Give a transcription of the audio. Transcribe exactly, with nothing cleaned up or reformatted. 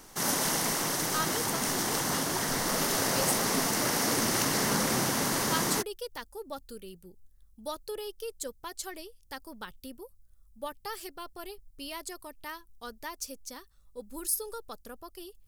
ଆମେ ପାଛୁଡ଼ିକି ତାକୁ ବତୁରେଇବୁ, ବତୁରେଇକି ଚୋପା ଛଡ଼େଇ ତାକୁ ବାଟିବୁ, ବଟା ହେବା ପରେ ପିଆଜ କଟା, ଅଦା ଛେଚା ଓ ଭୃସୁଙ୍ଗ ପତ୍ର ପକେଇ